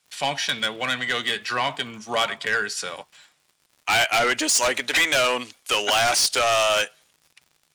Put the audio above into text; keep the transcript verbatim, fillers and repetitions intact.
function that wanted me to go get drunk and ride a carousel. I, I would just like it to be known, the last uh,